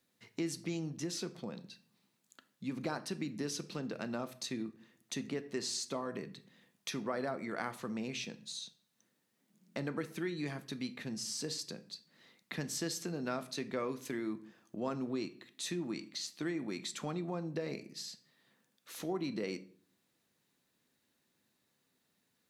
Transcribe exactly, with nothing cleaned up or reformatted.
is being disciplined. You've got to be disciplined enough to, to get this started, to write out your affirmations. And number three, you have to be consistent. Consistent enough to go through one week, two weeks, three weeks, twenty-one days, forty days.